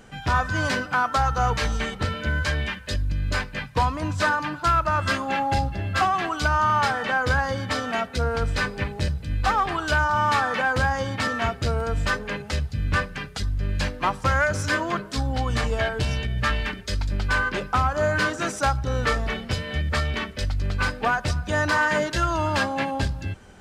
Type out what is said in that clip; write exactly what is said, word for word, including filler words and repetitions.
having a bag of weed, coming from Harborview. Oh Lord, a ride in a curfew. Oh Lord, a ride in a curfew. My first youth two years, the other is a suckling. What can I do?